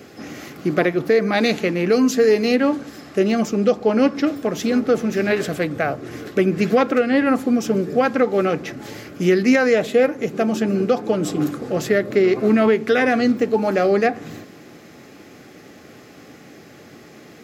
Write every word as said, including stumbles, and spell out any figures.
Y para que ustedes manejen, el once de enero teníamos un dos coma ocho por ciento de funcionarios afectados. veinticuatro de enero nos fuimos a un cuatro coma ocho por ciento. Y el día de ayer estamos en un dos coma cinco por ciento. O sea que uno ve claramente cómo la ola